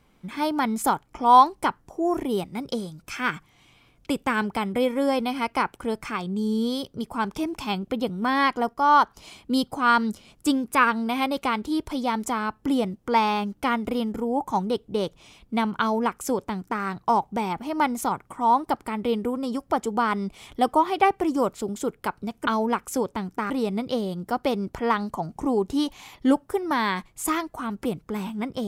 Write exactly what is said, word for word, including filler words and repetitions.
ให้มันสอดคล้องกับผู้เรียนนั่นเองค่ะติดตามกันเรื่อยๆนะคะกับเครือข่ายนี้มีความเข้มแข็งเป็นอย่างมากแล้วก็มีความจริงจังนะคะในการที่พยายามจะเปลี่ยนแปลงการเรียนรู้ของเด็กๆนำเอาหลักสูตรต่างๆออกแบบให้มันสอดคล้องกับการเรียนรู้ในยุคปัจจุบันแล้วก็ให้ได้ประโยชน์สูงสุดกับนักเอาหลักสูตรต่างๆเรียนนั่นเองก็เป็นพลังของครูที่ลุกขึ้นมาสร้างความเปลี่ยนแปลงนั่นเอง